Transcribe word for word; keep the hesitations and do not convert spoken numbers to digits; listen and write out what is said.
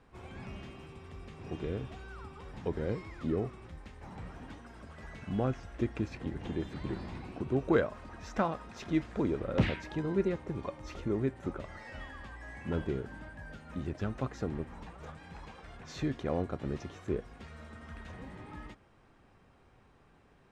OK OK いいよ。マジで景色が綺麗すぎる。これどこや？下、地球っぽいよな。なんか地球の上でやってんのか。地球の上っつうか。なんていう。いや、ジャンプアクションの周期合わんかったらめっちゃきつい。